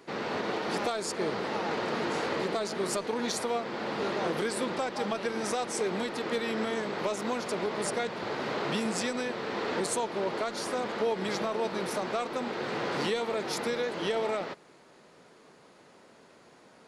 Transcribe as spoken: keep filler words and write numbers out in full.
китайское, китайского сотрудничества. В результате модернизации мы теперь имеем возможность выпускать бензины высокого качества по международным стандартам евро четыре, евро